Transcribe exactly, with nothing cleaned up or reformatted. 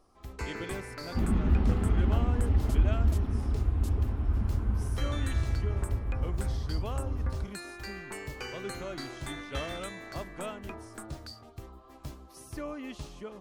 И блеск наград покрывает глянец, все еще вышивает кресты, полыхающий жаром афганец. Все еще